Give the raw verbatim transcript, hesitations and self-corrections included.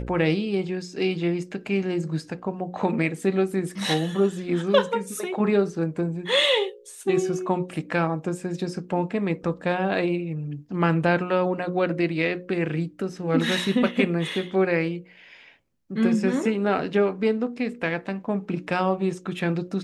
Por ahí ellos, eh, yo he visto que les gusta como comerse los escombros y eso es que es muy Sí, curioso, entonces eso es sí. complicado. Entonces yo supongo que me toca eh, mandarlo a una guardería de perritos o algo así para que no esté por ahí. Entonces Ujú. sí, no, yo viendo que está tan complicado y escuchando tus